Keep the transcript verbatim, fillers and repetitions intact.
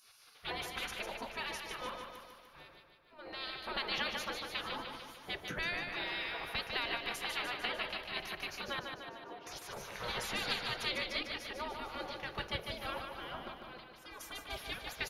Un esprit qui est beaucoup plus respirant. On a, on a des gens qui sont différents. Et plus, euh, en fait, la, la personne elle va être quelque chose d'un. Bien sûr, il y a le côté ludique, parce que nous, on revendique le côté vivant. On simplifie, parce que